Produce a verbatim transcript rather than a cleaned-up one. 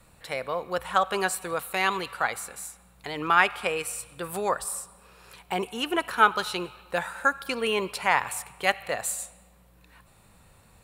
table with helping us through a family crisis, and in my case, divorce, and even accomplishing the Herculean task, get this,